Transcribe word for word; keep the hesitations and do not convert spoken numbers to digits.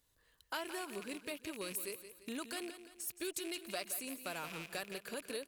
ارداہ وُہُر پٮ۪ٹھٕ وٲنٛسہِ لوٗکَن سٕپُٹنِک ویکسیٖن فراہم کرنہٕ خٲطرٕ